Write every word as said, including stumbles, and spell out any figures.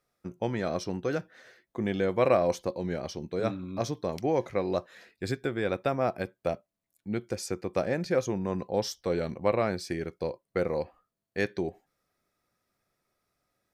omia asuntoja, kun niille ei ole varaa ostaa omia asuntoja. Mm. Asutaan vuokralla. Ja sitten vielä tämä, että nyt tässä tota, ensiasunnon ostajan varainsiirtovero etu